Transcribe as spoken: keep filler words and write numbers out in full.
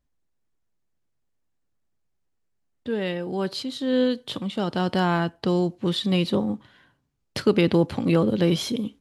对，我其实从小到大都不是那种特别多朋友的类型。